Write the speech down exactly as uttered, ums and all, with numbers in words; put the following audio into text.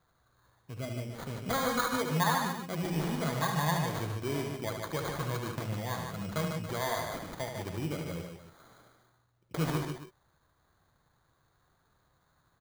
Does that make sense? No, it's good. Mine, as you know, my mom was a big, like, skeptical of everything else. And the thank you God she taught me to be that way. Because